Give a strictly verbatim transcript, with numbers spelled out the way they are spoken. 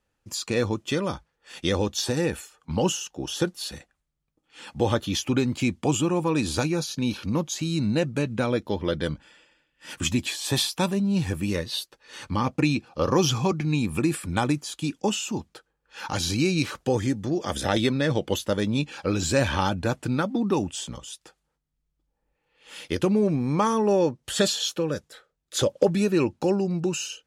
lidského těla, jeho cév, mozku, srdce. Bohatí studenti pozorovali za jasných nocí nebe dalekohledem. Vždyť sestavení hvězd má prý rozhodný vliv na lidský osud a z jejich pohybu a vzájemného postavení lze hádat na budoucnost. Je tomu málo přes sto let, co objevil Kolumbus